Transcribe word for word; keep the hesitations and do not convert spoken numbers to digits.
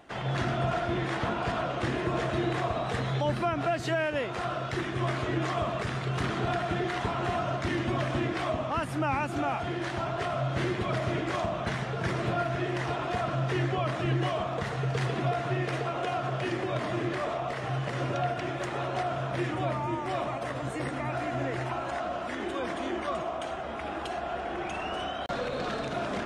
Enfin بشري اسمع اسمع